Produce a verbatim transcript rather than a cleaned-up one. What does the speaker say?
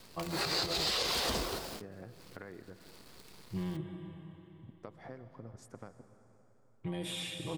يا رايق ده. امم طب حلو، خلاص اتفقنا. ماشي.